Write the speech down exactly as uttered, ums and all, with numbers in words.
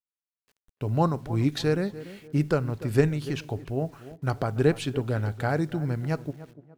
Το μόνο που ήξερε ήταν ότι δεν είχε σκοπό να παντρέψει τον κανακάρι του με μια κου...